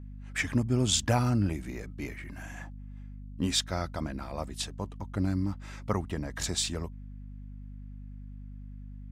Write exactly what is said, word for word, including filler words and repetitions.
Všechno bylo zdánlivě běžné. Nízká kamenná lavice pod oknem, proutěné křesílko,